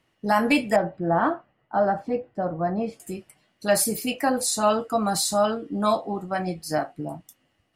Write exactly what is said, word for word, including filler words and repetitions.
L'àmbit del Pla, a l'efecte urbanístic, classifica el sòl com a sòl no urbanitzable.